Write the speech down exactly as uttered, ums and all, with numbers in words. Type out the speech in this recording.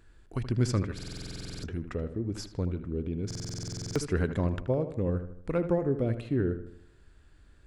Quite a misunderstood hoop driver with splendid readiness. Sister had gone to Bognor, but I brought her back here.